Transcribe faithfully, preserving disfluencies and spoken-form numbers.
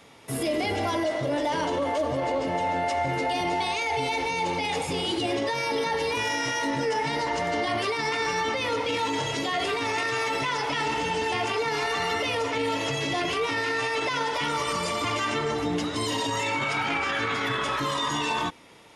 Se me fue al otro lado, que me viene persiguiendo el gavilán colorado, gavilán piu piu, gavilán tau tau, gavilán piu piu, gavilán tau tau.